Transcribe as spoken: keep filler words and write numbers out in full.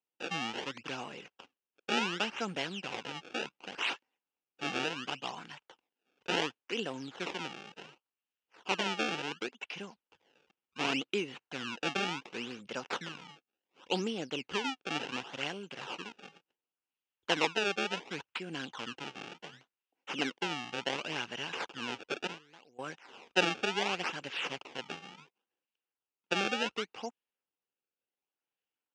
Mm, så bra ut. Ända från den dagen föddes. Det enda barnet. Alltid lång för förmåga. Hade en välbyggd kropp. Var en utomordentlig idrottsman. Och medelpunkten i sina föräldrars liv. Den var både över fyrtio när han kom till världen. Som en underbar överraskning efter alla år där den förgäves hade försökt förbi. Den hade gett upp hopp